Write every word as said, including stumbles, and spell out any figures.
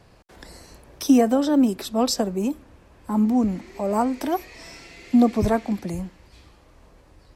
Qui a dos amics vol servir, amb un o l'altre no podrà complir.